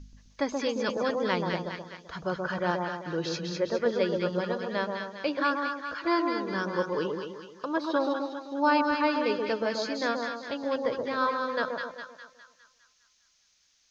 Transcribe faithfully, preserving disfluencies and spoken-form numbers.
ꯇꯁꯦꯡꯅ ꯑꯣꯟꯂꯥꯏꯟꯗ ꯊꯕꯛ ꯈꯔ ꯂꯣꯏꯁꯤꯟꯒꯗꯕ ꯂꯩꯕ ꯃꯔꯝꯅ ꯑꯩꯍꯥꯛ ꯈꯔ ꯅꯨꯡꯅꯥꯡꯕ ꯄꯣꯛꯏ, ꯑꯃꯁꯨꯡ ꯋꯥꯏ ꯐꯥꯏ ꯂꯩꯇꯕ ꯑꯁꯤꯅ ꯑꯩꯉꯣꯟꯗ ꯌꯥꯝꯅ